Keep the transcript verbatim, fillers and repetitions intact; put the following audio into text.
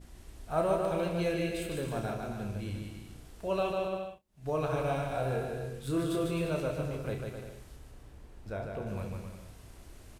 आरब फालांगियारि सुलेमाना बुंदों दि पलाव, बलहारा आरो जुर्जनि राजाफोरनिफ्राय जा दंमोन।